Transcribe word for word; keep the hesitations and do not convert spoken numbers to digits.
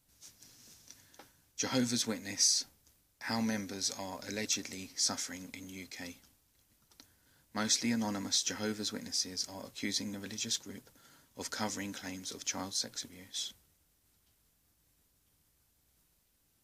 Jehovah's Witness, how members are allegedly suffering in U K. Mostly anonymous Jehovah's Witnesses are accusing the religious group of covering claims of child sex abuse.